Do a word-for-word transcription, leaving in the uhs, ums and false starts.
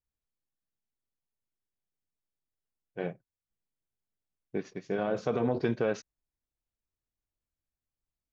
Sì, sì, sì, sì, no, è stato molto interessante.